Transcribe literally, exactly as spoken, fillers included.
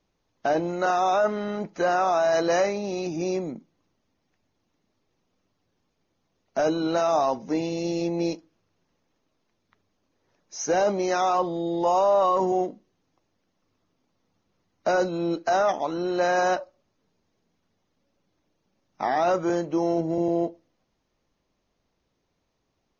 أنعمت عليهم العظيم سمع الله الأعلى عبده